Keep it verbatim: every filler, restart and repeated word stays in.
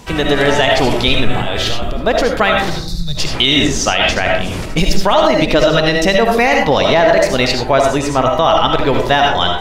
that there is actual game in Bioshock, but Metroid Prime is sidetracking. It's probably because I'm a Nintendo fanboy. Yeah, that explanation requires the least amount of thought. I'm gonna go with that one.